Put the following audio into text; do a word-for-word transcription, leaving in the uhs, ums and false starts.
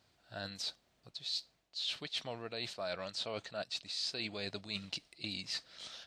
and I'll just switch my relief layer on so I can actually see where the wing is.